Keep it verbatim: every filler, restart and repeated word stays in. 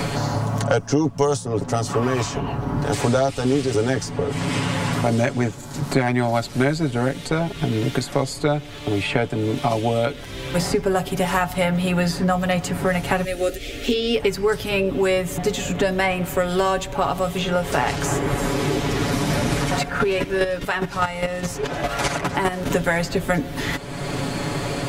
A true personal transformation. And for that, I needed an expert. I met with Daniel Espinosa, the director, and Lucas Foster, and we showed them our work. We're super lucky to have him. He was nominated for an Academy Award. He is working with Digital Domain for a large part of our visual effects to create the vampires and the various different